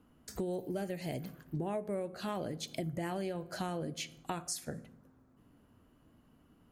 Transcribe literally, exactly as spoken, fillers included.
School, Leatherhead, Marlborough College, and Balliol College, Oxford.